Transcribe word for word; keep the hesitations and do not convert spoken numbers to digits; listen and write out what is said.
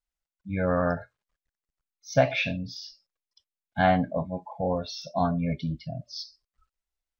your sections, and of course on your details.